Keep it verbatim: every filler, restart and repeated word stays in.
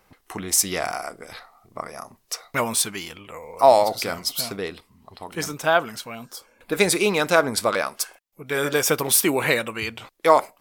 polisiär variant. Ja, en civil då. Ja, och en civil. Antagligen. Finns det en tävlingsvariant? Det finns ju ingen tävlingsvariant. Och det, det sätter de stor heder vid. Ja,